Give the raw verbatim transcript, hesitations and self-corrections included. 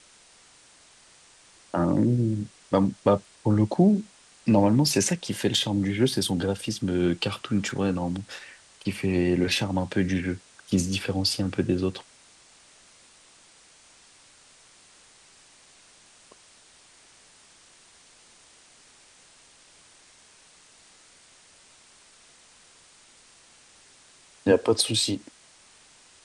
Ah, bah, bah, pour le coup, normalement, c'est ça qui fait le charme du jeu, c'est son graphisme euh, cartoon, tu vois, normalement, qui fait le charme un peu du jeu, qui se différencie un peu des autres. Il n'y a pas de souci.